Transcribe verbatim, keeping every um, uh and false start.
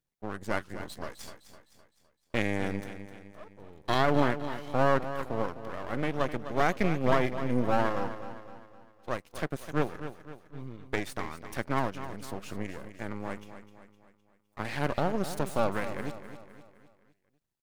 for exactly those lights. And I went hardcore, bro. I made like a black and white noir, like type of thriller based on technology and social media. And I'm like, I had all this stuff already. I just